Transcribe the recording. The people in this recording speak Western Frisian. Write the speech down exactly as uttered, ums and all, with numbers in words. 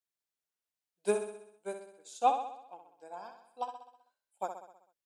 Der wurdt besocht om it draachvlak foar